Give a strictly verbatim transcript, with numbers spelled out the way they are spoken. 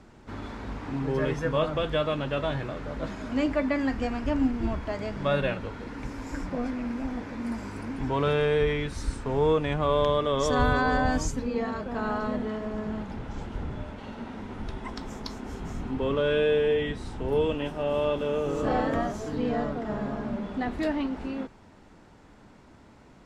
बोले बस बस ज़्यादा ना ज़्यादा हिलाओ ज़्यादा नहीं कड्डन लगे मैं क्या मोटा जे बस रहने दो बोले सो निहाल सत श्री अकाल बोले सो निहाल सत श्री अकाल लव यू थैंक यू